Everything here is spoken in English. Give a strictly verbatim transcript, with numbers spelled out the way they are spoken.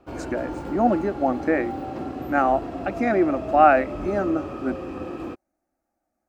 These guys, you only get one take. Now, I can't even apply in the